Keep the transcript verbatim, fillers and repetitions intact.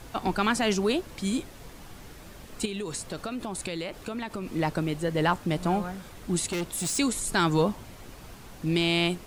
On commence à jouer, puis t'es lousse. T'as comme ton squelette, comme la, com- la Commedia dell'arte, mettons, ah ouais. où ce que tu sais où tu t'en vas, mais